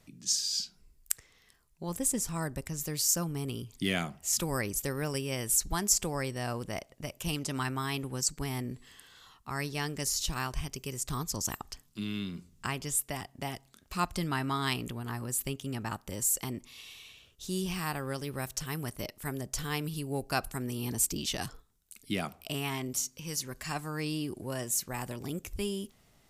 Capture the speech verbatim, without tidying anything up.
Well, this is hard because there's so many yeah. stories. There really is. One story, though, that, that came to my mind was when our youngest child had to get his tonsils out. Mm. I just, that, that popped in my mind when I was thinking about this. And he had a really rough time with it from the time he woke up from the anesthesia. Yeah. And his recovery was rather lengthy.